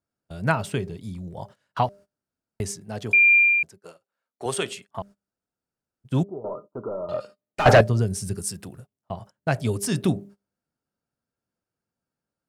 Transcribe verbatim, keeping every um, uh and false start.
呃纳税的义务哦。好，那就这个国税局好，如果这个大家都认识这个制度了，好，那有制度